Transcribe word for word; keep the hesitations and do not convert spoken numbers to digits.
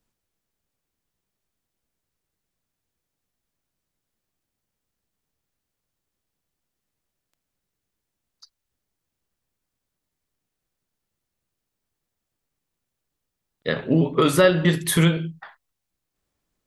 Yani o özel bir türün